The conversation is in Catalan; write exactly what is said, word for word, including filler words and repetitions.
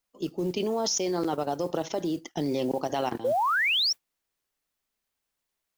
i continua sent el navegador preferit en llengua catalana.